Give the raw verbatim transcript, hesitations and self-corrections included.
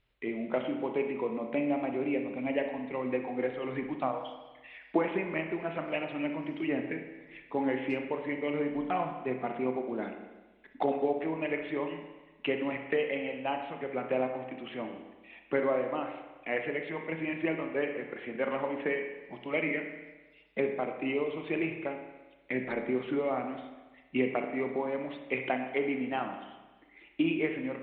en un caso hipotético no tenga mayoría, no tenga ya control del Congreso de los Diputados, pues se invente una Asamblea Nacional Constituyente con el cien por ciento de los diputados del Partido Popular. Convoque una elección que no esté en el laxo que plantea la Constitución, pero además a esa elección presidencial donde el presidente Rajoy se postularía, el Partido Socialista, el Partido Ciudadanos y el Partido Podemos están eliminados. Y el señor